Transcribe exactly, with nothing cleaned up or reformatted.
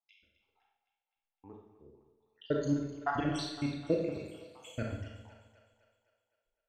Abbiamo sentito